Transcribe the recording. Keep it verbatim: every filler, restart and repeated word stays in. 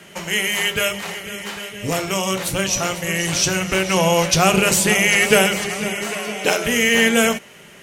و لطفش همیشه به نوکر رسیده. دلیل